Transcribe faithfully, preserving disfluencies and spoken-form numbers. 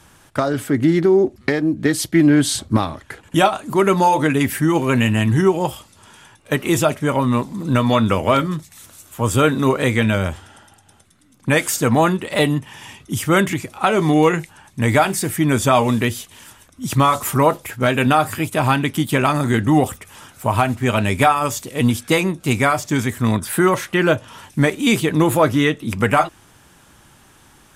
Calfegido en Despinus Mark. Ja, guten Morgen, lieve Hörerinnen en Hörer. Het is alweer een maand rum. Wir sind nur eine nächste Monat und ich wünsche euch allemal eine ganze fine Sonntag. Ich mag flott, weil der Nachrichtenhandel geht ja lange gedurcht. Vorhand wäre eine Gast und ich denke, die Gast, die sich nur uns vorstellen, mir ich nur vergeht, ich bedanke